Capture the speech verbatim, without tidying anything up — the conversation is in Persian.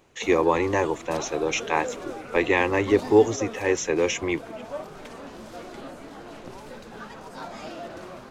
خیابانی نگفتن صداش قطع بود، وگرنه یه بغضی ته صداش می بود.